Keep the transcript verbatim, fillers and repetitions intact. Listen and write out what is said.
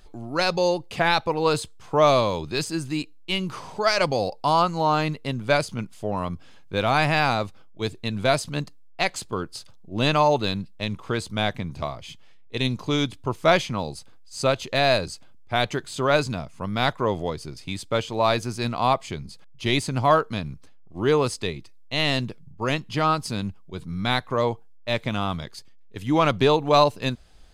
Rebel Capitalist Pro. This is the incredible online investment forum that I have with investment experts Lyn Alden and Chris McIntosh. It includes professionals such as Patrick Ceresna from Macro Voices. He specializes in options. Jason Hartman, real estate, and Brent Johnson with macroeconomics. If you want to build wealth in